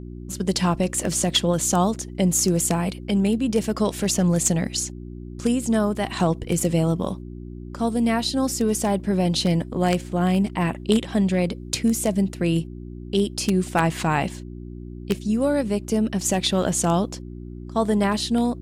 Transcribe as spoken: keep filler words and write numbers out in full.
with the topics of sexual assault and suicide and may be difficult for some listeners. Please know that help is available. Call the National Suicide Prevention Lifeline at eight hundred, two seven three, eight two five five. If you are a victim of sexual assault, call the National